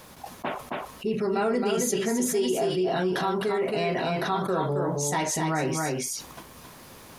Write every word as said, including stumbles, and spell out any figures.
He promoted, he promoted the supremacy, the supremacy of the unconquered and unconquerable Saxon race. race.